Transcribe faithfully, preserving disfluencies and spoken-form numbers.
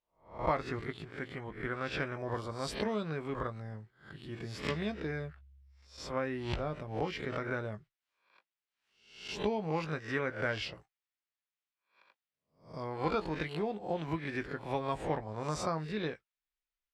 партии вот каким-то таким вот первоначальным образом настроены, выбраны какие-то инструменты свои, да, там лочка и так далее. Что можно делать дальше? Вот этот вот регион, он выглядит как волноформа, но на самом деле